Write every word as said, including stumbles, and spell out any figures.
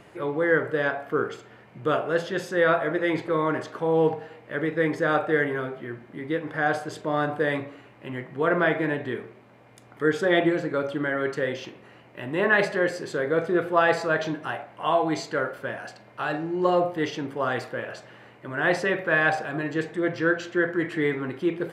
aware of that first. But let's just say everything's going, it's cold, everything's out there, and you know, you're, you're getting past the spawn thing, and you're, what am I going to do? First thing I do is I go through my rotation. And then I start, so I go through the fly selection. I always start fast. I love fishing flies fast. And when I say fast, I'm going to just do a jerk strip retrieve. I'm going to keep the